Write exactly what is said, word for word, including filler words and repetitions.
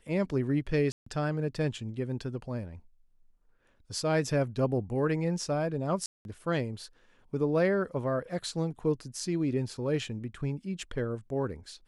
amply repays the time and attention given to the planning. The sides have double boarding inside and outside the frames, with a layer of our excellent quilted seaweed insulation between each pair of boardings.